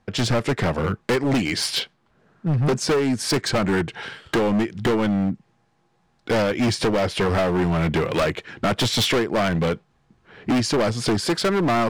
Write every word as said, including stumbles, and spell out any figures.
just have to cover at least, mm-hmm. let's say six hundred going going uh, east to west or however you want to do it. Like not just a straight line, but east to west. Let's say six hundred miles